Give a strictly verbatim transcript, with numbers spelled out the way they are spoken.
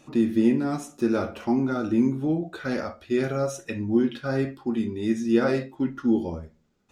devenas de la tonga lingvo kaj aperas en multaj polineziaj kulturoj.